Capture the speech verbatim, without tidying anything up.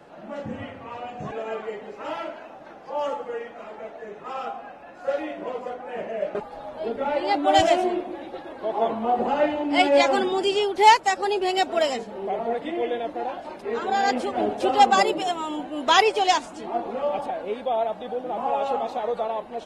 मछली पालन जिला के किसान बहुत बड़ी ताकत के साथ शरीक हो सकते हैं। যখন মোদিজি উঠে তখনই ভেঙে পড়ে গেছে। আমরা ছুটে বাড়ি বাড়ি চলে আসছি। আচ্ছা, এইবার আপনি বলুন আপনার আশেপাশে আরো যারা আপনার